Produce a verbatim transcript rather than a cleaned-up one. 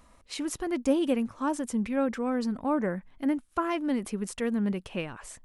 She would spend a day getting closets and bureau drawers in order, and in five minutes he would stir them into chaos.